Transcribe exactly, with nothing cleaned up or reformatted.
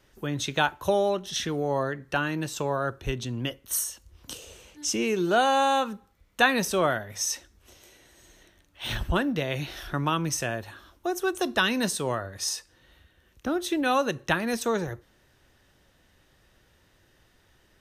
When she got cold, she wore dinosaur pigeon mitts. She loved dinosaurs. One day, her mommy said, "What's with the dinosaurs? Don't you know that dinosaurs are